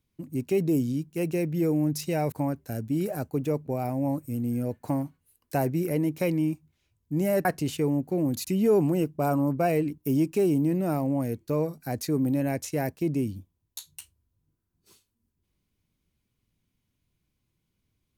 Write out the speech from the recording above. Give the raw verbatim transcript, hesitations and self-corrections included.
Ìkéde yìí, gẹ́gẹ́ bí ohun tí a kan tàbí àkójọpọ̀ àwọn ènìyàn kan tàbí ẹnikẹ́ni ní ẹ̀tọ́ láti ṣe ohunkóhun tí yóò mú ìparun bá èyíkéyìí nínú àwọn ẹ̀tọ́ àti òmìnira tí a kéde yìí.